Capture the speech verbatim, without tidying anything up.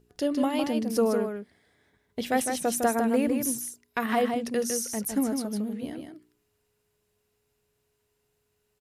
meiden soll. Ich weiß nicht, was daran lebenserhaltend ist, ein Zimmer zu renovieren.